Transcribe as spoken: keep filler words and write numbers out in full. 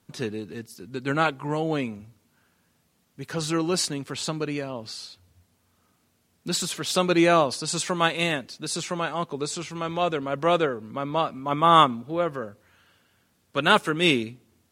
It's, they're not growing because they're listening for somebody else. This is for somebody else. This is for my aunt. This is for my uncle. This is for my mother, my brother, my mo- my mom, whoever. But not for me.